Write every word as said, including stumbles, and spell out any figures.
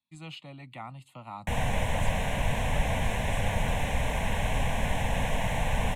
dieser Stelle gar nicht verraten.